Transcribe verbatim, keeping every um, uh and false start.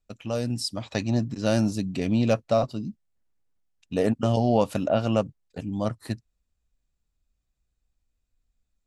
كلاينتس محتاجين الديزاينز الجميلة بتاعته دي، لأن هو في الأغلب الماركت